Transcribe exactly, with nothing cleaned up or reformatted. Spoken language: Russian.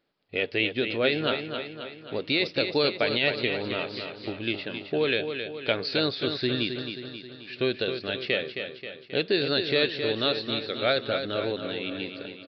Это идет война. Вот есть такое понятие у нас в публичном поле — консенсус элит. Что это означает? Это означает, что у нас не какая-то однородная элита,